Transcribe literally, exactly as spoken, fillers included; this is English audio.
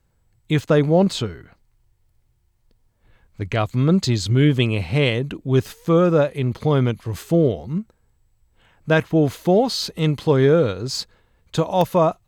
if they want to. The government is moving ahead with further employment reform that will force employers to offer